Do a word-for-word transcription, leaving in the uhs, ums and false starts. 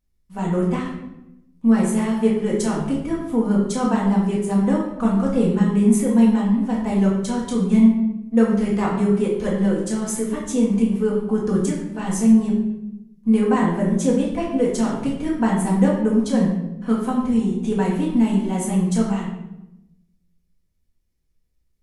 và đối tác. Ngoài ra, việc lựa chọn kích thước phù hợp cho bàn làm việc giám đốc còn có thể mang đến sự may mắn và tài lộc cho chủ nhân, đồng thời tạo điều kiện thuận lợi cho sự phát triển thịnh vượng của tổ chức và doanh nghiệp. Nếu bạn vẫn chưa biết cách lựa chọn kích thước bàn giám đốc đúng chuẩn, hợp phong thủy thì bài viết này là dành cho bạn.